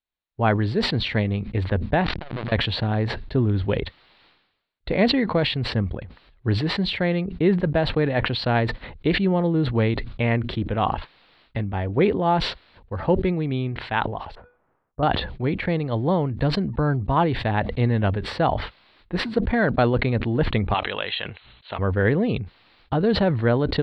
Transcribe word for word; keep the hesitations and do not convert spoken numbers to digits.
Why resistance training is the best type of exercise to lose weight. To answer your question simply, resistance training is the best way to exercise if you want to lose weight and keep it off. And by weight loss, we're hoping we mean fat loss. But weight training alone doesn't burn body fat in and of itself. This is apparent by looking at the lifting population. Some are very lean. Others have relatively